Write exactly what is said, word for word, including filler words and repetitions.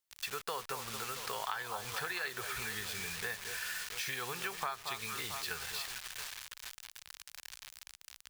또 어떤 분들은 또 아유 엉터리야 이런 분들 계시는데 주역은 좀 과학적인 게 있죠 사실.